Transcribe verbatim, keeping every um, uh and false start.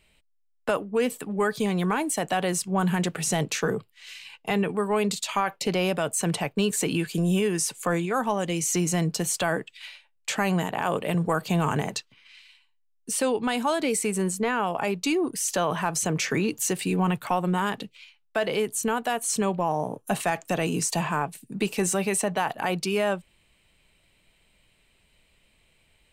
But with working on your mindset, that is one hundred percent true. And we're going to talk today about some techniques that you can use for your holiday season to start trying that out and working on it. So my holiday seasons now, I do still have some treats, if you want to call them that, but it's not that snowball effect that I used to have. Because like I said, that idea of